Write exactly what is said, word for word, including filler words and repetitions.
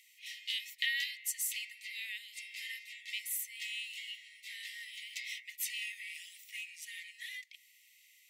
Material things are not